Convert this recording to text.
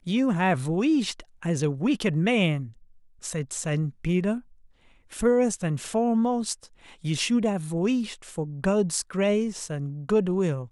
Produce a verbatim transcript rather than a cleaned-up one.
"You have wished as a wicked man," said Saint Peter. "First and foremost, you should have wished for God's grace and goodwill.